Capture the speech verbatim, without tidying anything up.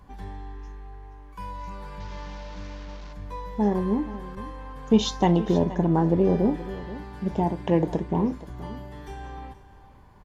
நான் ஃபிஷ் தண்ணிக்குள்ளே இருக்கிற மாதிரி ஒரு ஒரு கேரக்டர் எடுத்திருக்கேன்.